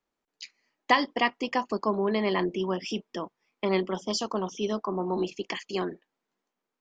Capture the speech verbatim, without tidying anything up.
Tal práctica fue común en el Antiguo Egipto, en el proceso conocido como momificación.